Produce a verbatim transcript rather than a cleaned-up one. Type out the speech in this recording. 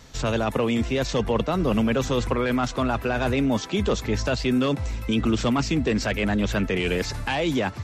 de la provincia soportando numerosos problemas con la plaga de mosquitos, que está siendo incluso más intensa que en años anteriores. A ella